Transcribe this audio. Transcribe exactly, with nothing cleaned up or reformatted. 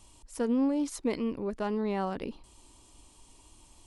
Suddenly smitten with unreality.